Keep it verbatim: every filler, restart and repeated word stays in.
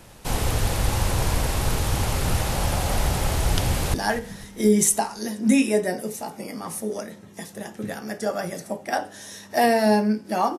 I stall. Det är den uppfattningen man får efter det här programmet. Jag var helt chockad. Um, ja.